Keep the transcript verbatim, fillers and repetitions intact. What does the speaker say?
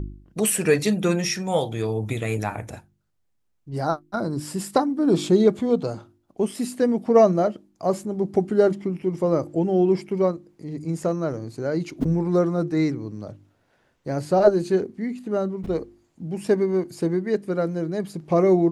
Bu sürecin dönüşümü oluyor o bireylerde. Yani sistem böyle şey yapıyor da o sistemi kuranlar aslında bu popüler kültür falan onu oluşturan e, insanlar mesela hiç umurlarına değil bunlar. Yani sadece büyük ihtimal burada bu sebebe sebebiyet verenlerin hepsi para uğruna